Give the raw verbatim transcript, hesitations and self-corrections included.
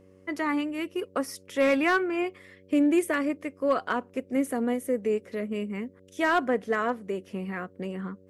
चाहेंगे कि ऑस्ट्रेलिया में हिंदी साहित्य को आप कितने समय से देख रहे हैं, क्या बदलाव देखे हैं आपने यहाँ?